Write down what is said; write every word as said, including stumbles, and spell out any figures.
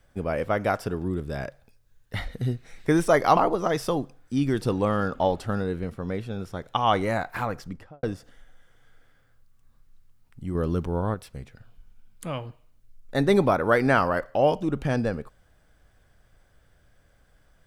about it, if I got to the root of that, because it's like I was like so eager to learn alternative information. It's like, oh yeah, Alex, because you were a liberal arts major. Oh, and think about it right now, right? All through the pandemic,